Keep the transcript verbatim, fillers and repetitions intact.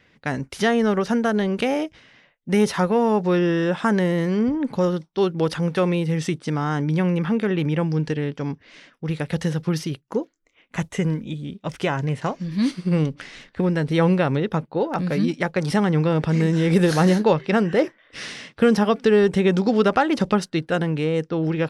그러니까 디자이너로 산다는 게 내 작업을 하는 것도 뭐 장점이 될 수 있지만 민영님, 한결님 이런 분들을 좀 우리가 곁에서 볼 수 있고 같은 이 업계 안에서 그분들한테 영감을 받고 아까 이, 약간 이상한 영감을 받는 얘기들 많이 한 것 같긴 한데 그런 작업들을 되게 누구보다 빨리 접할 수도 있다는 게 또 우리가